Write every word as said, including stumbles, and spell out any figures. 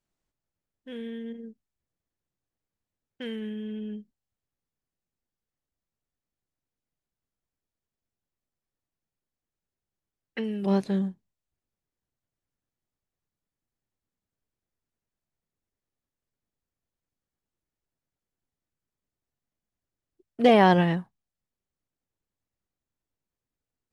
음, 음, 음, 맞아. 네, 알아요.